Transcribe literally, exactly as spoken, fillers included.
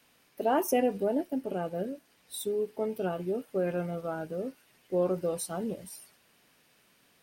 Tras ser buena temporada, su contrato fue renovado por dos años.